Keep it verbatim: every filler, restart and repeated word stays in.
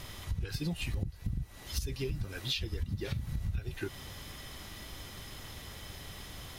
La saison suivante, il s'aguerrit dans la Vyschaïa Liga avec le.